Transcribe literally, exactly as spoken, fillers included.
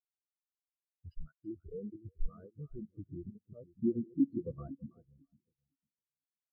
Geschmacklich ähnliche Speisen sind gegebenenfalls schwierig zuzubereiten.